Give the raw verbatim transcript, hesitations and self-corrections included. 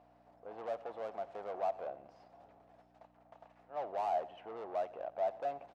Laser rifles are like my favorite weapons. I don't know why, I just really like it, but I think